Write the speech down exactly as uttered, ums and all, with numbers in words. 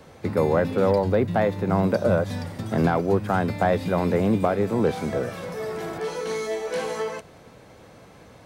to go. After all, they passed it on to us, and now we're trying to pass it on to anybody that'll listen to us.